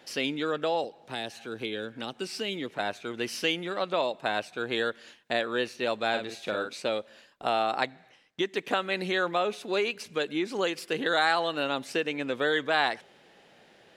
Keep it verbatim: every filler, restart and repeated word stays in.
senior adult pastor here, not the senior pastor, the senior adult pastor here at Ridgedale Baptist Church. So uh, I get to come in here most weeks, but usually it's to hear Alan, and I'm sitting in the very back.